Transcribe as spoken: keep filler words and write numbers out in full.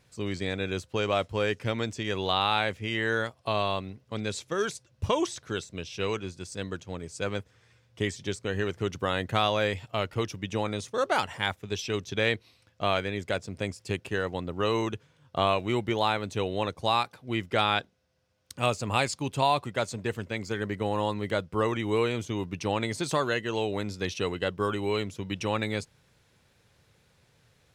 It's Louisiana It Is play-by-play coming to you live here um, on this first post-Christmas show. It is December twenty-seventh. Casey Gisclair here with Coach Brian Colley. Uh, Coach will be joining us for about half of the show today. Uh, then he's got some things to take care of on the road. Uh, we will be live until one o'clock. We've got uh, some high school talk. We've got some different things that are going to be going on. We got Brody Williams who will be joining us. It's our regular Wednesday show. We got Brody Williams who will be joining us.